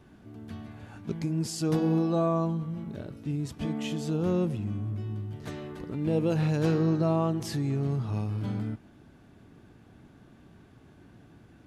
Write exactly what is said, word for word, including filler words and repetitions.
Looking so long at these pictures of you, but I never held on to your heart.